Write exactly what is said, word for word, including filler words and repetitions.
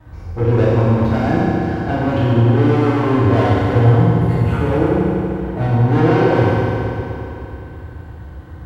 We'll do that one more time. I want you to roll back down, control, and roll over.